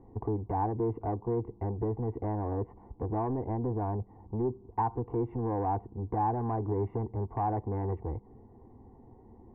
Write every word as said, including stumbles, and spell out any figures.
include database upgrades and business analysts, development and design, new application rollouts, data migration, and product management.